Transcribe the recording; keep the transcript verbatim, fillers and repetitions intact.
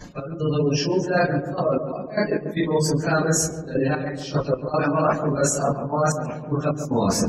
فتنتظر ونشوف، لكن الخبر المؤكد في موسم خامس لنهاية الشوط الرابع ما راح يكون بس أربع مواسم، راح يكون خمس مواسم.